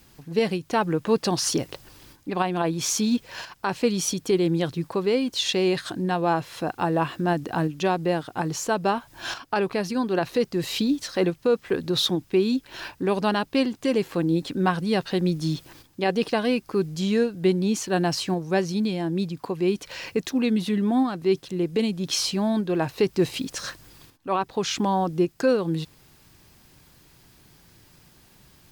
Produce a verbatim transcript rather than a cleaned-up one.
véritable potentiel. Ibrahim Raïssi a félicité l'émir du Koweït, Cheikh Nawaf Al-Ahmad Al-Jaber Al-Sabah, à l'occasion de la fête de Fitr et le peuple de son pays lors d'un appel téléphonique mardi après-midi. Il a déclaré que Dieu bénisse la nation voisine et amie du Koweït et tous les musulmans avec les bénédictions de la fête de Fitr. Le rapprochement des cœurs musulmans